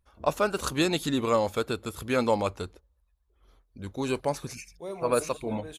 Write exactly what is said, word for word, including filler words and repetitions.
Afin d'être bien équilibré en fait, et d'être bien dans ma tête. Du coup, je pense que Ouais, moi ça va être aussi, ça je pour moi. l'avais